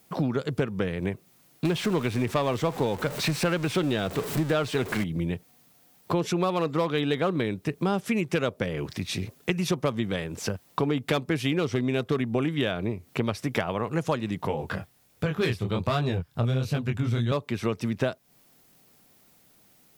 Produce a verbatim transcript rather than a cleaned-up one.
cura e per bene. Nessuno che sniffava la sua coca si sarebbe sognato di darsi al crimine. Consumavano droga illegalmente, ma a fini terapeutici e di sopravvivenza, come i campesini o i minatori boliviani che masticavano le foglie di coca. Per questo Campagna aveva sempre chiuso gli occhi sull'attività